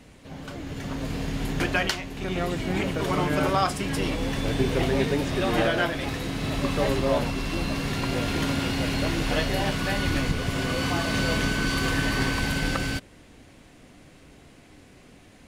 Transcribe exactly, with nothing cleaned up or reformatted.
But don't you, can you, can you put one on for the last T T? I think something in things. You don't have any? It's all wrong. I don't have many.